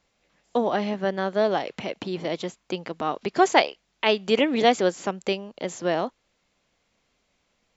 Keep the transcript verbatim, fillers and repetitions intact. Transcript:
Oh, I have another like pet peeve that I just think about because like I didn't realize it was something as well.